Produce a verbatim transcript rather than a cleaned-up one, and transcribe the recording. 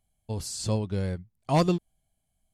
Oh, so good. All the